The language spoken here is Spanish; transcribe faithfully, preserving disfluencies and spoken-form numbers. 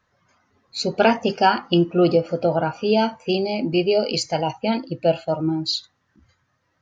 Su práctica incluye fotografía, cine, vídeo, instalación y performance.